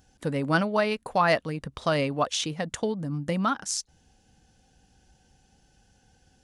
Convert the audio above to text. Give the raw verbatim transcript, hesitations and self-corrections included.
So they went away quietly to play what she had told them they must.